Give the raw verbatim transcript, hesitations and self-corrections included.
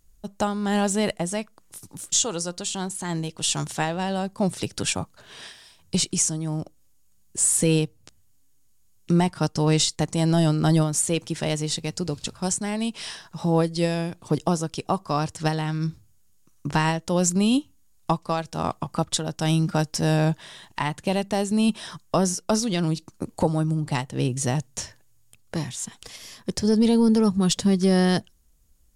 mert azért ezek sorozatosan, szándékosan felvállal konfliktusok. És iszonyú szép, megható, és tehát ilyen nagyon-nagyon szép kifejezéseket tudok csak használni, hogy, hogy az, aki akart velem változni, akart a, a kapcsolatainkat ö, átkeretezni, az, az ugyanúgy komoly munkát végzett. Persze. Tudod, mire gondolok most, hogy